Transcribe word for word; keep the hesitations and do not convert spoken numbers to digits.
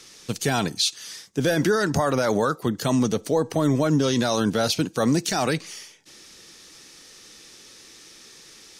of counties. The Van Buren part of that work would come with a four point one million dollars investment from the county.